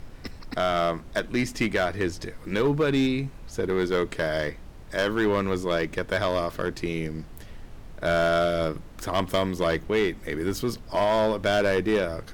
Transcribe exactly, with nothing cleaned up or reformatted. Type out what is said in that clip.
um, at least he got his due. Nobody said it was okay. Everyone was like, get the hell off our team. Uh, Tom Thumb's like, wait, maybe this was all a bad idea.